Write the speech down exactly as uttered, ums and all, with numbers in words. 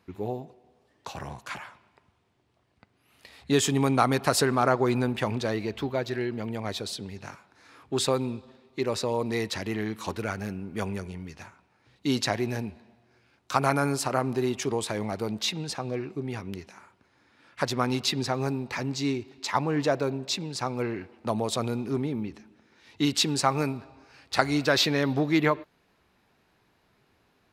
들고 걸어가라. 예수님은 남의 탓을 말하고 있는 병자에게 두 가지를 명령하셨습니다. 우선 일어서 내 자리를 거두라는 명령입니다. 이 자리는 가난한 사람들이 주로 사용하던 침상을 의미합니다. 하지만 이 침상은 단지 잠을 자던 침상을 넘어서는 의미입니다. 이 침상은 자기 자신의 무기력,